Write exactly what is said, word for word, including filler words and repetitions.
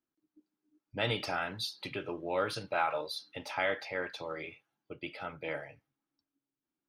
Many times, due to the wars and battles, entire territory would become barren.